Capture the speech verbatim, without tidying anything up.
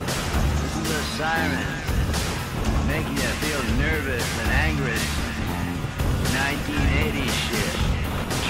Listen to the sirens, making you feel nervous and angry. nineteen eighty shit.